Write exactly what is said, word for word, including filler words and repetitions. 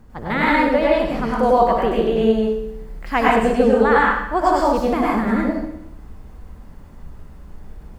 หน้าก็ยังทำตัวปกติดีใครจะไปรู้ล่ะว่าเขาคิดแบบนั้น